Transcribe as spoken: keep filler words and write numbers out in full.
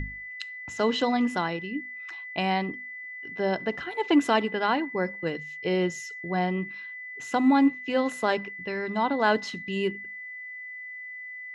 social anxiety. And the, the kind of anxiety that I work with is when someone feels like they're not allowed to be